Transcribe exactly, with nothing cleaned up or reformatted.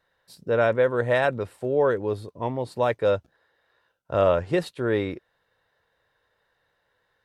that I've ever had before. It was almost like a, a history